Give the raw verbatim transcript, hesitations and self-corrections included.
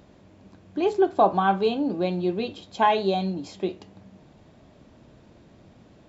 please look for Marvin when you reach Chay Yan Street